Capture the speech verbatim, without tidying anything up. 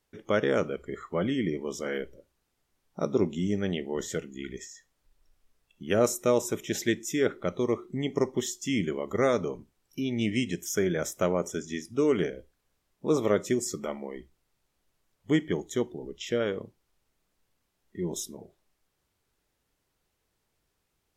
порядок и хвалили его за это, а другие на него сердились. Я остался в числе тех, которых не пропустили в ограду и, не видя цели оставаться здесь долее, возвратился домой, выпил теплого чаю и уснул.